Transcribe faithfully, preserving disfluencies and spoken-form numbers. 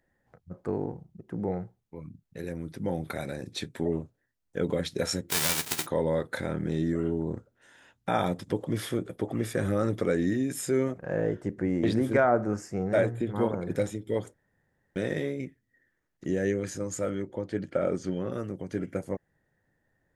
Ator muito bom. Pô, ele é muito bom, cara. Tipo, eu gosto dessa pegada que ele coloca meio. Ah, tô um pouco me, fu- um pouco me ferrando pra isso. É, e tipo, e Mas no final, ligado, assim, tá né? se impor- ele Malandro. tá se importando bem. E aí você não sabe o quanto ele tá zoando, o quanto ele tá falando.